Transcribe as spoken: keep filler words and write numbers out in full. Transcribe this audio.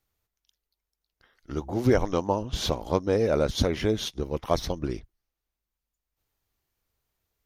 Le Gouvernement s'en remet à la sagesse de votre assemblée.